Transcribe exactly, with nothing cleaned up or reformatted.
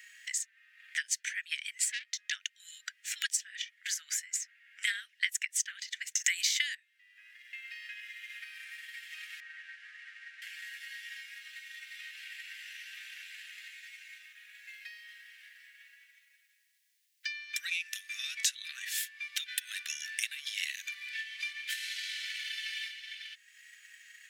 That's premierinsight.org forward slash resources. Now, let's get started with today's show. Bringing the Word to life, the Bible in a year.